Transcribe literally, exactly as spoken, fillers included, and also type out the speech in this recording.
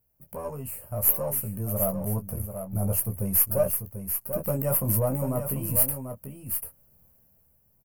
Палыч остался без работы. Надо что-то искать. Кто-то ясно звонил на прииск.